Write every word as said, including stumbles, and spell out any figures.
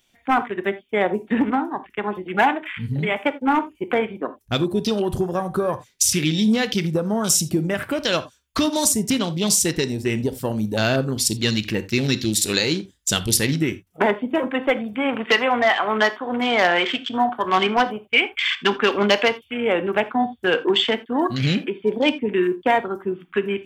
simple de pâtisser avec deux mains, en tout cas moi j'ai du mal, mmh. mais à quatre mains c'est pas évident. À vos côtés on retrouvera encore Cyril Lignac évidemment ainsi que Mercotte. Alors comment c'était l'ambiance cette année? Vous allez me dire formidable, on s'est bien éclaté, on était au soleil, c'est un peu ça l'idée. Bah, c'était un peu ça l'idée, vous savez on a, on a tourné euh, effectivement pendant les mois d'été, donc euh, on a passé euh, nos vacances euh, au château mmh. et c'est vrai que le cadre que vous connaissez